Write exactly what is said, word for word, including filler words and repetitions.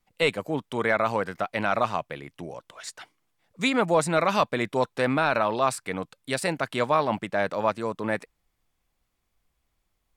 eikä kulttuuria rahoiteta enää rahapelituotoista. Viime vuosina rahapelituottojen määrä on laskenut ja sen takia vallanpitäjät ovat joutuneet